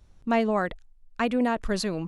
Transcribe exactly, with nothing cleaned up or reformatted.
My lord, I do not presume,